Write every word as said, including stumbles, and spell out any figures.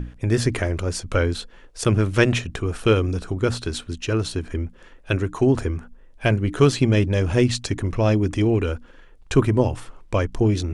In this account, I suppose, some have ventured to affirm that Augustus was jealous of him and recalled him, and because he made no haste to comply with the order, took him off by poison.